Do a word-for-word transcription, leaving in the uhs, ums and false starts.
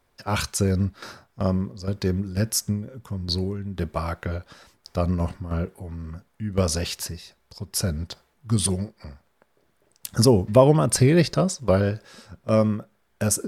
achtzehn, ähm, seit dem letzten Konsolendebakel dann nochmal um über sechzig Prozent gesunken. So, warum erzähle ich das? Weil ähm, es